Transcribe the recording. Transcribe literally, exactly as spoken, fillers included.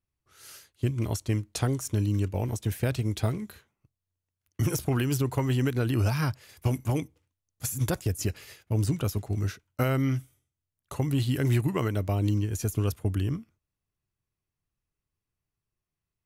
hier hinten aus dem Tanks eine Linie bauen, aus dem fertigen Tank. Das Problem ist nur, kommen wir hier mit einer Linie. Ah, warum, warum, was ist denn das jetzt hier? Warum zoomt das so komisch? Ähm, kommen wir hier irgendwie rüber mit einer Bahnlinie, ist jetzt nur das Problem.